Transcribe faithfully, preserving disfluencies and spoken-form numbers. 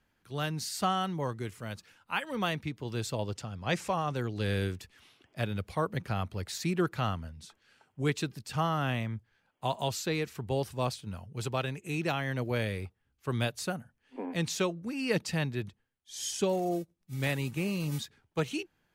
Glenn Sonmore, good friends. I remind people this all the time. My father lived at an apartment complex, Cedar Commons, which at the time, I'll, I'll say it for both of us to know, was about an eight iron away from Met Center. Mm. And so we attended so many games, but he